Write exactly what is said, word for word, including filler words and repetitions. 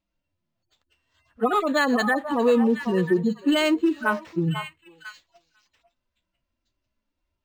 Ramadan na that time when Muslims they do plenty fasting.